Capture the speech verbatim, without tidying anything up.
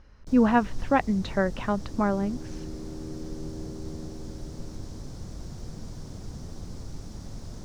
You have threatened her, Count Marlanx.